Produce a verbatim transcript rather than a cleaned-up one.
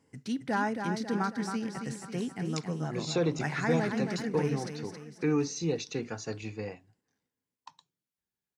A deep dive into democracy at the state and local level. Le sol était couvert de tapis orientaux, eux aussi achetés grâce à Duvernet.